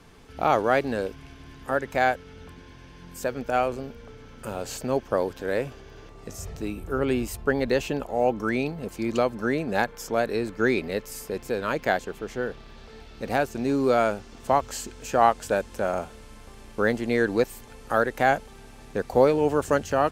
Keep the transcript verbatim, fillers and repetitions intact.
Ah, riding the Arctic Cat seven thousand uh, Snow Pro today. It's the early spring edition, all green. If you love green, that sled is green. It's it's an eye catcher for sure. It has the new uh, Fox shocks that uh, were engineered with Arctic Cat. They're coil-over front shocks.